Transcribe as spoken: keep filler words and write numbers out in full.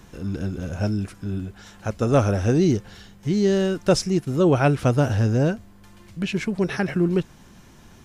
هالتظاهرة هذه هي تسليط الضوء على الفضاء هذا باش نشوفوا نحل حلول